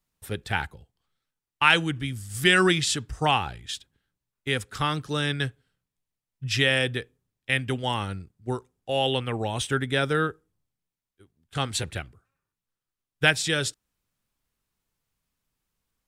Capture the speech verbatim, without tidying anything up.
at tackle. I would be very surprised if Conklin, Jed, and DeJuan were all on the roster together come September. That's just